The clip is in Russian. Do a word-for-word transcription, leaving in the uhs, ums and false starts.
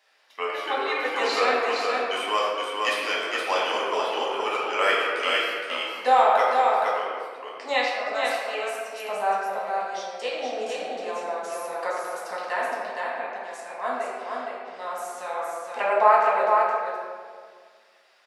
Могли поддержать, поддержать. То есть у вас, то есть у вас есть планер, планер, вы разбираете, и да, как, да. Как это конечно, у нас есть стандарт, стандарт еженедельный, недельный делаем, как с кандидатами, да, с командой, командой. У нас прорабатывает